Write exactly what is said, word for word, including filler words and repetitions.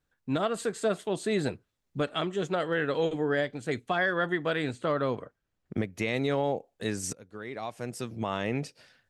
Not a successful season, but I'm just not ready to overreact and say fire everybody and start over. McDaniel is a great offensive mind.